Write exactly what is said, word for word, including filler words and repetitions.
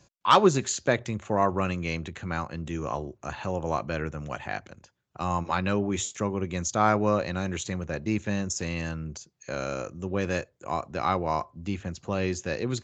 I was expecting for our running game to come out and do a, a hell of a lot better than what happened. Um, I know we struggled against Iowa, and I understand with that defense and uh, the way that uh, the Iowa defense plays that it was